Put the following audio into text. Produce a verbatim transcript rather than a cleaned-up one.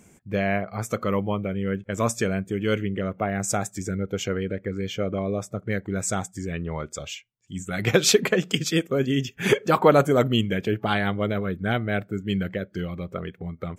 de azt akarom mondani, hogy ez azt jelenti, hogy Irvinggel a pályán száztizenötös a védekezése a Dallasnak, nélküle száztizennyolcas. Ízlelgessük egy kicsit, vagy így gyakorlatilag mindegy, hogy pályán van-e vagy nem, mert ez mind a kettő adat, amit mondtam,